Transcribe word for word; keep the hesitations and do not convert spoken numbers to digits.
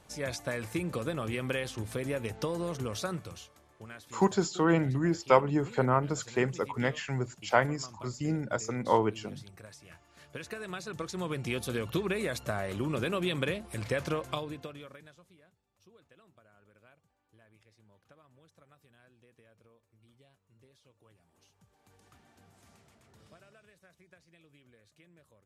y hasta el cinco de noviembre su Feria de Todos los Santos. Food historian Luis W. Fernandez claims a connection with Chinese cuisine as an origin. Pero es que además el próximo veintiocho de octubre y hasta el uno de noviembre, el Teatro Auditorio Reina Sofía sube el telón para albergar la vigésima octava Muestra Nacional de Teatro Villa de Socuellamos. Para hablar de estas citas ineludibles, ¿quién mejor